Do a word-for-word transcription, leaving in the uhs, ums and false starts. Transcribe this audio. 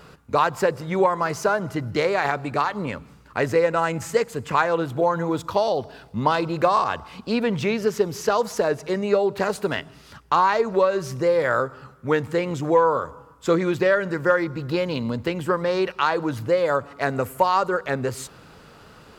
God said to you are my son, today I have begotten you. Isaiah nine six, a child is born who is called Mighty God. Even Jesus himself says in the Old Testament, I was there when things were. So he was there in the very beginning. When things were made, I was there, and the Father and the Son